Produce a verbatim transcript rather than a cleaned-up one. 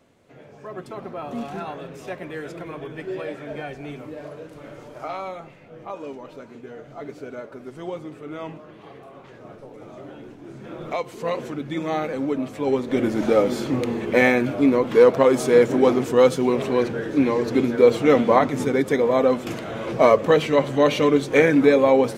Robert, talk about uh, how the secondary is coming up with big plays when guys need them. Uh, I love our secondary. I can say that because if it wasn't for them up front for the D-line, it wouldn't flow as good as it does. And, you know, they'll probably say if it wasn't for us, it wouldn't flow as, you know, as good as it does for them. But I can say they take a lot of uh, pressure off of our shoulders, and they allow us